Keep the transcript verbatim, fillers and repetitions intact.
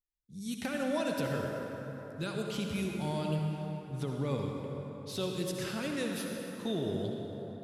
you kind of want it to hurt. That will keep you on the road. So it's kind of cool